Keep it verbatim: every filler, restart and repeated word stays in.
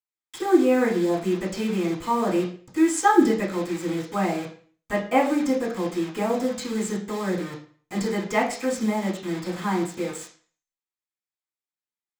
Familiarity of the Batavian polity threw some difficulties in his way, but every difficulty gelded to his authority and to the dexterous management of Heinsius.